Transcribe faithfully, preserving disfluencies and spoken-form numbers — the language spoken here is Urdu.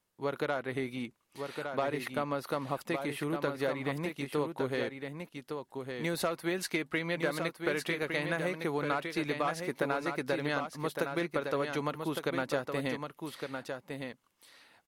برقرار رہے گی۔ بارش کم از کم ہفتے کے شروع تک جاری رہنے کی توقع ہے۔ نیو ساؤتھ ویلز کے پریمیئر ڈومینک پیریٹری کا کہنا ہے کہ وہ ناٹسی لباس کے تنازع کے درمیان مستقبل پر توجہ مرکوز کرنا چاہتے ہیں۔